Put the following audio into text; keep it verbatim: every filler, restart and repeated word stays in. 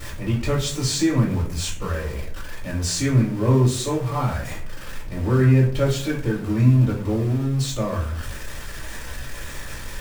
And he touched the ceiling with the spray, and the ceiling rose so high, and where he had touched it there gleamed a golden star.